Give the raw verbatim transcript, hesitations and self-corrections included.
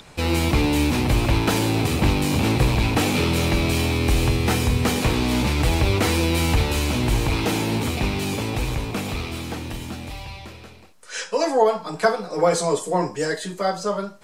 Hello everyone, I'm Kevin, otherwise known as Forum B X two five seven.